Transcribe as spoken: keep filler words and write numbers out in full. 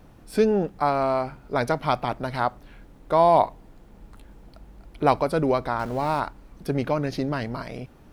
ซึ่งหลังจากผ่าตัดนะครับก็เราก็จะดูอาการว่าจะมีก้อนเนื้อชิ้นใหม่ไหม